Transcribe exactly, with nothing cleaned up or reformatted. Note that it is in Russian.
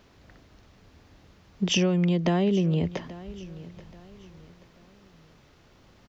джой мне да или нет